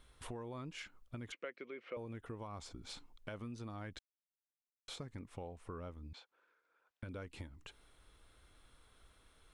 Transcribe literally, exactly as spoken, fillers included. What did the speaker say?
For lunch, unexpectedly fell into crevasses. Evans and I took a second fall for Evans, and I camped.